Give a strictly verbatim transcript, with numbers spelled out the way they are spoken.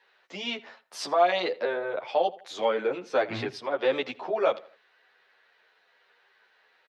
Die zwei äh, Hauptsäulen, sage ich mhm. jetzt mal, wäre mir die Cola